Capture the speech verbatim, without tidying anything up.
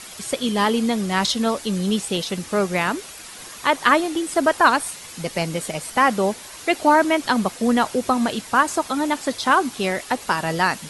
sa ilalim ng National Immunization Program at ayon din sa batas, depende sa estado, requirement ang bakuna upang maipasok ang anak sa childcare at paaralan.